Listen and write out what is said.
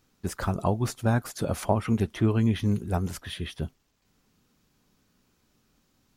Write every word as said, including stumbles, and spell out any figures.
des Carl-August-Werks zur Erforschung der thüringischen Landesgeschichte.